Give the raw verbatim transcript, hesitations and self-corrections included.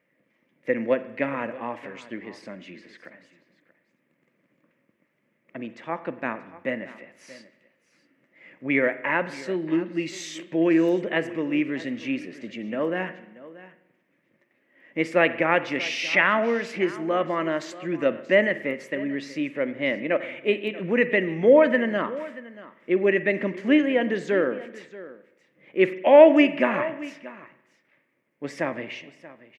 than what God offers through his Son, Jesus Christ. I mean, talk about benefits. We are absolutely spoiled as believers in Jesus. Did you know that? It's like God just showers his love on us through the benefits that we receive from him. You know, it, it would have been more than enough. It would have been completely undeserved if all we got was salvation.